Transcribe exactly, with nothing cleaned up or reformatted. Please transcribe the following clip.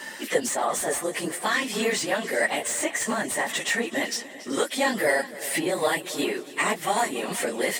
Themselves as looking five years younger at six months after treatment. Look younger, feel like you. Add volume for Lift